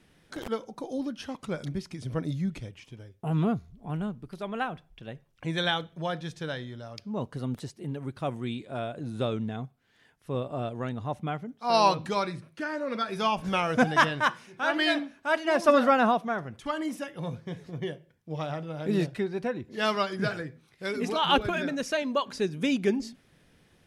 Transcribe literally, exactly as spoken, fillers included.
Look, look at all the chocolate and biscuits in front of you, Kedge, today. I know, I know, because I'm allowed today. He's allowed. Why just today are you allowed? Well, because I'm just in the recovery uh, zone now for uh, running a half marathon. So, oh, um, God, he's going on about his half marathon again. I mean, know, how do you know if someone's run a half marathon? twenty seconds. Yeah. Why? I don't know. How just because they tell you. Yeah, right, exactly. It's what, like what, I put him in the same box as vegans.